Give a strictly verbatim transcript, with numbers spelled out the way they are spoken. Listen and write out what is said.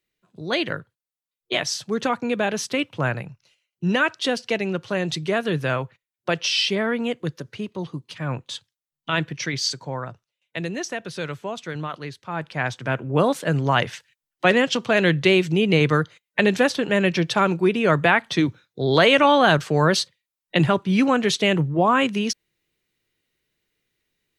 later. Yes, we're talking about estate planning. Not just getting the plan together, though, but sharing it with the people who count. I'm Patrice Sikora, and in this episode of Foster and Motley's podcast about wealth and life, financial planner Dave Nienaber and investment manager Tom Guidi are back to lay it all out for us and help you understand why these